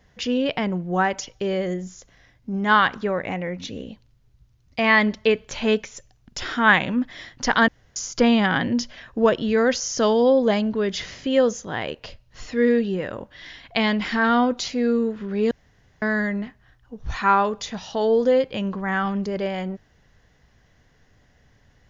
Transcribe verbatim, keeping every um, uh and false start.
energy and what is not your energy. And it takes time to understand what your soul language feels like through you and how to really learn how to hold it and ground it in